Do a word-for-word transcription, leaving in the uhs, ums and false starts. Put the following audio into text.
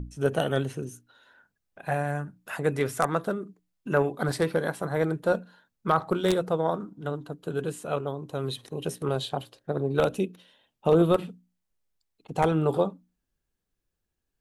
داتا اناليسز، آه الحاجات دي. بس عامة لو أنا شايف يعني أحسن حاجة إن أنت مع الكلية طبعا، لو أنت بتدرس أو لو أنت مش بتدرس مش عارف تفهمني دلوقتي. however تتعلم لغة